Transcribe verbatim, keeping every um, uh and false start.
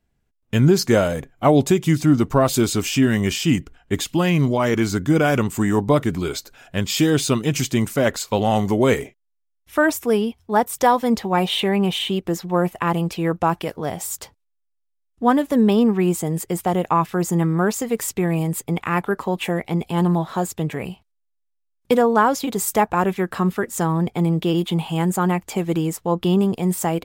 In this guide, I will take you through the process of shearing a sheep, explain why it is a good item for your bucket list, and share some interesting facts along the way. Firstly, let's delve into why shearing a sheep is worth adding to your bucket list. One of the main reasons is that it offers an immersive experience in agriculture and animal husbandry. It allows you to step out of your comfort zone and engage in hands-on activities while gaining insight